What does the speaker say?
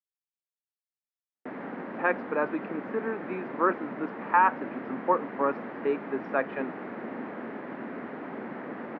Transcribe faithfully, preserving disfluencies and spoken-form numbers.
text, but as we consider these verses, this passage, it's important for us to take this section